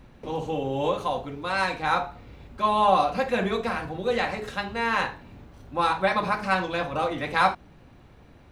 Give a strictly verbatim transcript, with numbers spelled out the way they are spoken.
โอ้โหขอบคุณมากครับก็ถ้าเกิดมีโอกาสผมก็อยากให้ครั้งหน้ามาแวะมาพักทางโรงแรมของเราอีกนะครับ